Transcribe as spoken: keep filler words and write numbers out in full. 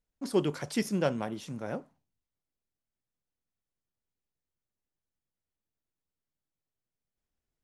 소도 같이 쓴다는 말이신가요?